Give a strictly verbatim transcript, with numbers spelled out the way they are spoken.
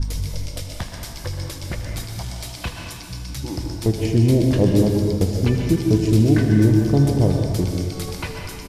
Почему одноклассники, почему не ВКонтакте?